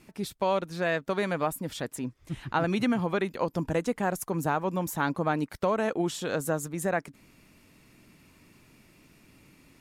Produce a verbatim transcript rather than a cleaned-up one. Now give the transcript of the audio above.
Taký šport, že to vieme vlastne všetci. Ale my ideme hovoriť o tom pretekárskom závodnom sánkovaní, ktoré už zase vyzerá...